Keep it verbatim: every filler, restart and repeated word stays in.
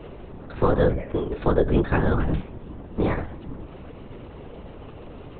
for the for the green color one. Yeah.